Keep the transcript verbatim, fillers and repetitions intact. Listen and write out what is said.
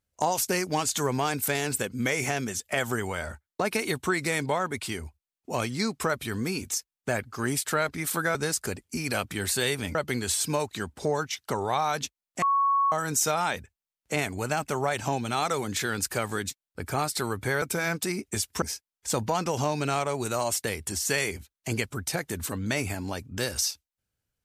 Allstate wants to remind fans that mayhem is everywhere, like at your pregame barbecue. While you prep your meats, that grease trap you forgot this could eat up your savings. Prepping to smoke your porch, garage, and are inside. And without the right home and auto insurance coverage, the cost to repair to empty is pr- So bundle home and auto with Allstate to save and get protected from mayhem like this.